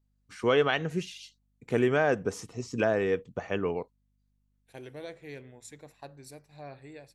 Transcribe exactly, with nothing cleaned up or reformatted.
شويه مع انه فيش كلمات، بس تحس لا هي بتبقى حلوه برضه. خلي بالك، هي الموسيقى في حد ذاتها هي